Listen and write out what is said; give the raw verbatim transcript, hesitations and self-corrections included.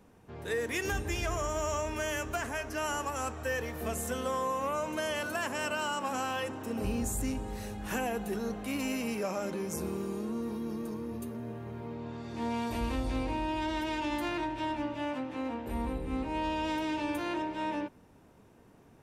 तेरी नदियों में बह जावा, तेरी फसलों में लहरावा, इतनी सी है दिल की आरज़ू।